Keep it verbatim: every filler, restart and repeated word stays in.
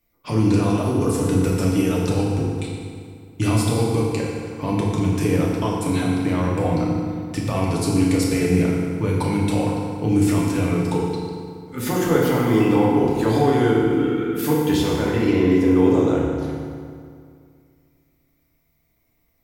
har under alla år fått en detaljerad dagbok. I hans dagböcker har han dokumenterat allt från hämtningar av barnen till bandets olika spelningar och en kommentar om hur framträdandet gått. Först var jag fram med min dagbok. Jag har ju fyrtio sådana i en liten låda där.